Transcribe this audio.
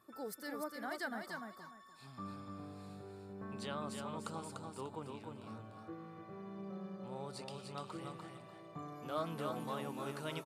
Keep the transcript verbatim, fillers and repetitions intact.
服を捨てるわけないじゃないか。じゃあその母さんどこにいるんだ。もうじき日が暮れんだ。なんでお前を迎えに